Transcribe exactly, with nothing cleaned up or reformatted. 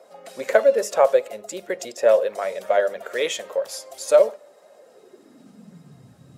We cover this topic in deeper detail in my environment creation course, so